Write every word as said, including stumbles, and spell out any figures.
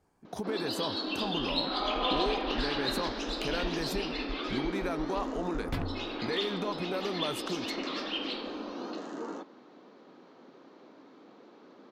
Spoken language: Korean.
코벨에서 텀블러, 오랩에서 계란 대신 요리란과 오믈렛, 내일 더 빛나는 마스크